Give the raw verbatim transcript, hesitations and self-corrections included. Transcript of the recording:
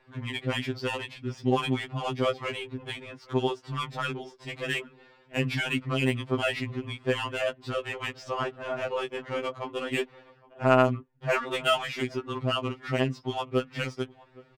Communications outage this morning. We apologise for any inconvenience caused. Timetables, ticketing and journey planning information can be found at uh, their website, uh, adelaide metro dot com dot a u. Um, apparently no issues at the Department of Transport, but just a